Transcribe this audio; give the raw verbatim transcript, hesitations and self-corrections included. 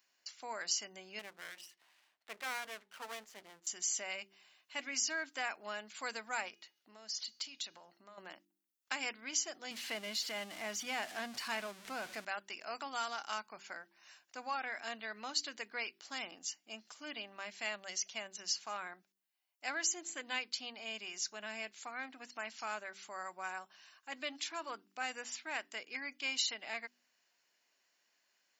force in the universe, the God of coincidences, say, had reserved that one for the right, most teachable moment. I had recently finished an as yet untitled book about the Ogallala Aquifer, the water under most of the Great Plains, including my family's Kansas farm. Ever since the nineteen eighties, when I had farmed with my father for a while, I'd been troubled by the threat that irrigation agriculture